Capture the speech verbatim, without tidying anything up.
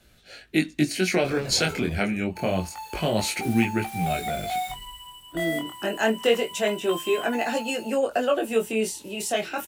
It, it's just rather unsettling having your path past rewritten like that. Mm. And and did it change your view? I mean, you your a lot of your views you say have